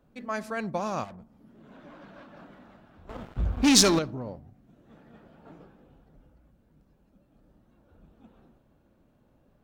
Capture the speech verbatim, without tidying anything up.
Meet my friend Bob. He's a liberal.